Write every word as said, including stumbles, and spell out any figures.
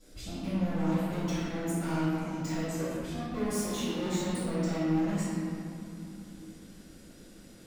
peak in their life in terms of the types of people, situations, or dynamics